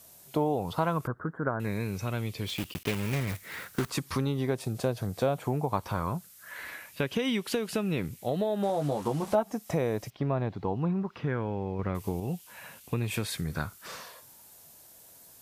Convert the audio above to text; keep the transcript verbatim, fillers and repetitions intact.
또 사랑을 베풀 줄 아는 사람이 될 수 있기 때문에 그 집 분위기가 진짜 진짜 좋은 것 같아요. 자, 케이 육사육삼 님, 어머어머어머, 너무 따뜻해. 듣기만 해도 너무 행복해요. 라고 보내주셨습니다.